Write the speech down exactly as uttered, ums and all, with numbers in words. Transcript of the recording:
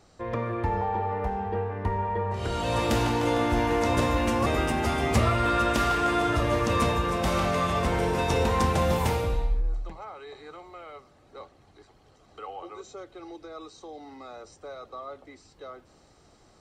Söker en modell som städar, diskar.